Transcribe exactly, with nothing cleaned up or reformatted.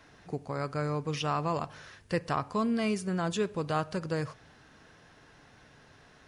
koja ga je obožavala. Te tako ne iznenađuje podatak da je